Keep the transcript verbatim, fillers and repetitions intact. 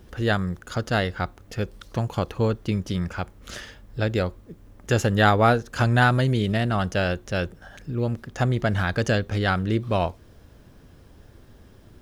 พยายามเข้าใจครับเธอต้องขอโทษจริงๆครับแล้วเดี๋ยวจะสัญญาว่าครั้งหน้าไม่มีแน่นอนจะจะร่วมถ้ามีปัญหาก็จะพยายามรีบบอก